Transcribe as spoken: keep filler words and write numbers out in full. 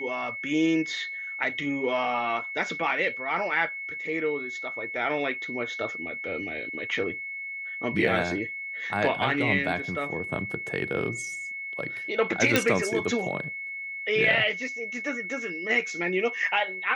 uh, beans. I do. Uh, that's about it, bro. I don't add potatoes and stuff like that. I don't like too much stuff in my my my chili. I'll be yeah, honest with you. I, but I've gone back and, and forth on potatoes. Like you know, potatoes I just makes don't it a little see the too. Point. Yeah, yeah, it just it just doesn't doesn't mix, man. You know, I. I